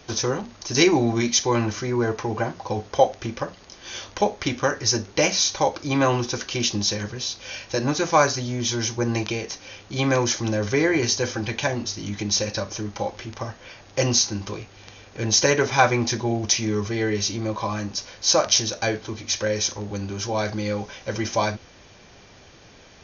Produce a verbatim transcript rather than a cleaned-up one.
Tutorial. Today we will be exploring the freeware program called PopPeeper. PopPeeper is a desktop email notification service that notifies the users when they get emails from their various different accounts that you can set up through PopPeeper instantly, instead of having to go to your various email clients such as Outlook Express or Windows Live Mail every five